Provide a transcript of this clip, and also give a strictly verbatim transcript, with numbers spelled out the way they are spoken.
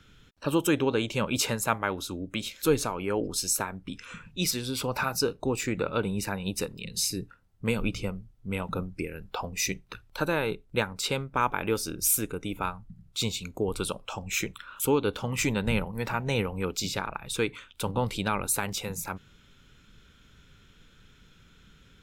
他说最多的一天有一千三百五十五笔，最少也有五十三笔，意思就是说他这过去的二零一三年一整年是没有一天没有跟别人通讯的。他在两千八百六十四个地方进行过这种通讯，所有的通讯的内容因为他内容有记下来，所以总共提到了三千三百